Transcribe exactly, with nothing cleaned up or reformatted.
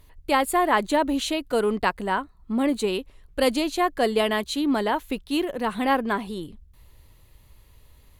त्याचा राज्याभिषेक करून टाकला, म्हणजे प्रजेच्या कल्याणाची मला फिकीर राहणार नाही.